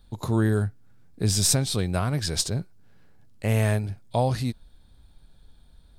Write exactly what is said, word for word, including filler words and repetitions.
career is essentially non-existent, and all he